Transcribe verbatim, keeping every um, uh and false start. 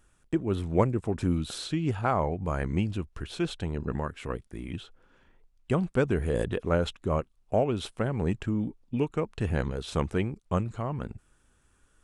It was wonderful to see how, by means of persisting in remarks like these, young Featherhead at last got all his family to look up to him as something uncommon.